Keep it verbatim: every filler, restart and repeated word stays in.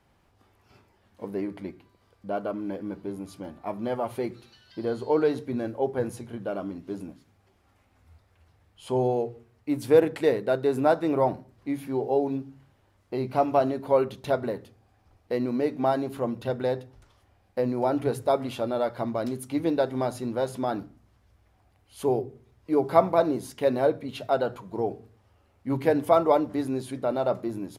of the Youth League that I'm, I'm a businessman. I've never faked. It has always been an open secret that I'm in business. So it's very clear that there's nothing wrong if you own a company called Tablet and you make money from Tablet and you want to establish another company. It's given that you must invest money. So your companies can help each other to grow. You can fund one business with another business,